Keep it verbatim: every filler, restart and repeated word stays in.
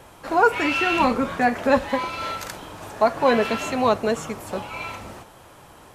Хвост еще могут как-то спокойно ко всему относиться.